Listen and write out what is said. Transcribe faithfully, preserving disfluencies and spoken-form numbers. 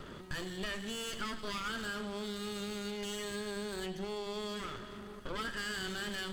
الذي أطعمهم من جوع وآمنهم